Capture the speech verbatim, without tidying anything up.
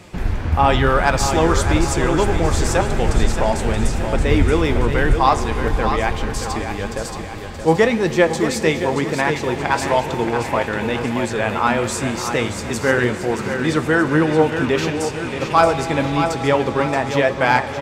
Uh, you're at a slower speed, so you're a little more susceptible to these crosswinds, but they really were very positive with their reactions to the uh, test tube. Well, getting the jet to a state where we can actually pass it off to the warfighter and they can use it at an I O C state is very important. These are very real-world conditions. The pilot is going to need to be able to bring that jet back